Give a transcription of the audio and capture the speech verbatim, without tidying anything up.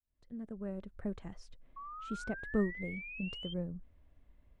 Another word of protest, she stepped boldly into the room.